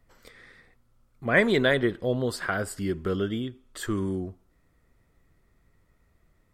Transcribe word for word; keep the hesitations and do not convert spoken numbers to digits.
Miami United almost has the ability to